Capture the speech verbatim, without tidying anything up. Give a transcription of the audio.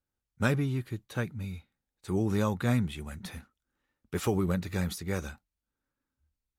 Maybe you could take me to all the old games you went to, before we went to games together.